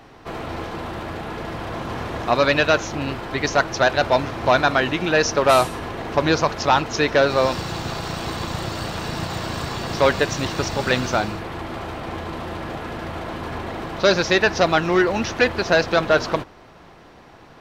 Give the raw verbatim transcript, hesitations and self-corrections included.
Aber wenn ihr das, wie gesagt, zwei, drei Baum, Bäume einmal liegen lässt oder von mir aus auch zwanzig, also sollte jetzt nicht das Problem sein. So, also seht jetzt einmal null Unsplit, das heißt wir haben da jetzt komplett